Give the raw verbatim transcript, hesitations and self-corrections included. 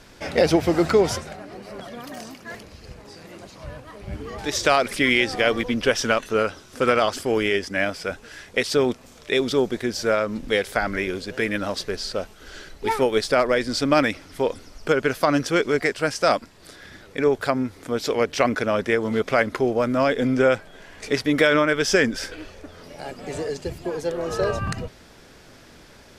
Yeah, it's all for a good cause. This started a few years ago. We've been dressing up for the, for the last four years now. So it's all it was all because um, we had family who had been in the hospice. So we yeah. thought we'd start raising some money. Thought put a bit of fun into it. We'll get dressed up. It all come from a sort of a drunken idea when we were playing pool one night, and uh, it's been going on ever since. And is it as difficult as everyone says?